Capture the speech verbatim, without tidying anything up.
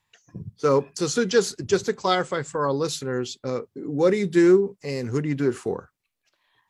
So, so, so just, just to clarify for our listeners, uh, what do you do and who do you do it for?